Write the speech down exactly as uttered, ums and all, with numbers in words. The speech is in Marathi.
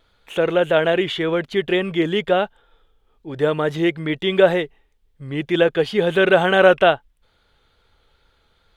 अमृतसरला जाणारी शेवटची ट्रेन गेली का? उद्या माझी एक मीटिंग आहे, मी तिला कशी हजर राहणार आता?